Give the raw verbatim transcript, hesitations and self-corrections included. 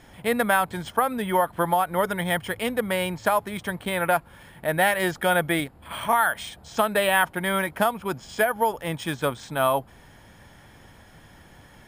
in the mountains from New York, Vermont, northern New Hampshire into Maine, southeastern Canada, and that is going to be harsh Sunday afternoon. It comes with several inches of snow.